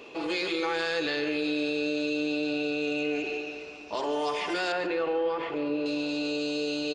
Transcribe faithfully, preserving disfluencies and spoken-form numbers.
العالمين الرحمن الرحيم